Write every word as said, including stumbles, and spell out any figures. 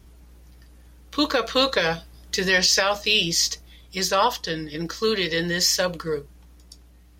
Puka Puka, to their southeast, is often included in this subgroup.